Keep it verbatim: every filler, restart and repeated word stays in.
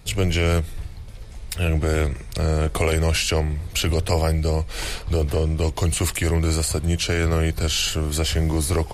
Będzie jakby kolejnością przygotowań do, do, do, do końcówki rundy zasadniczej, no i też w zasięgu wzroku